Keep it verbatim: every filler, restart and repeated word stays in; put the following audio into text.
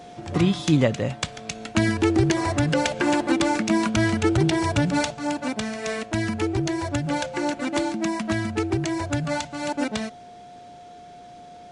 tri hiljade.